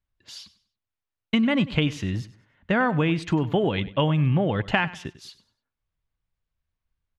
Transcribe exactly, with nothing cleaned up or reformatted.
In many cases, there are ways to avoid owing more taxes.